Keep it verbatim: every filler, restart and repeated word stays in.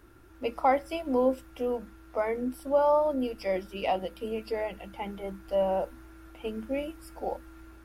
McCarthy moved to Burnsville, New Jersey as a teenager and attended the Pingree School.